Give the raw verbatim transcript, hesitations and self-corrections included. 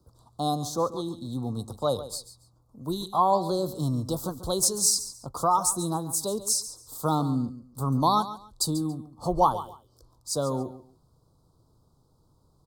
and shortly you will meet the players. We all live in different places across the United States, from Vermont to Hawaii. So